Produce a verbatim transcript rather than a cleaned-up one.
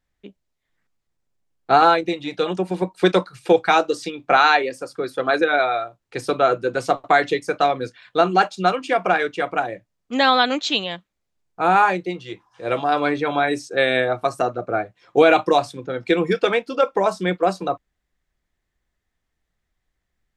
Ah, entendi. Então não tô, foi focado assim em praia, essas coisas. Foi mais a questão da, dessa parte aí que você tava mesmo. Lá, lá, lá não tinha praia, eu tinha praia. Não, lá não tinha. Ah, entendi. Era uma, uma região mais é, afastada da praia. Ou era próximo também? Porque no Rio também tudo é próximo, meio próximo da